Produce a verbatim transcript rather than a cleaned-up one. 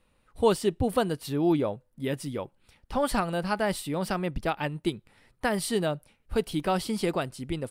或是部分的植物油、椰子油。通常呢，它在使用上面比较安定，但是呢，会提高心血管疾病的